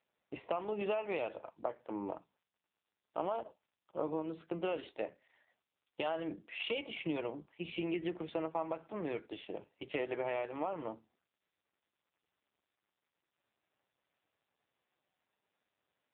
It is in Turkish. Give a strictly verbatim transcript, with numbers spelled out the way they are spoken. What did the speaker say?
İstanbul güzel bir yer baktım ben. Ama o konuda sıkıntı var işte. Yani şey düşünüyorum. Hiç İngilizce kurslarına falan baktın mı yurt dışı? Hiç öyle bir hayalin var mı?